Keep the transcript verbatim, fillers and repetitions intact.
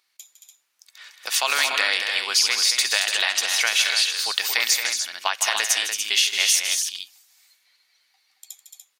The following day he was sent to the Atlanta Thrashers for defenseman Vitality Wisniewski.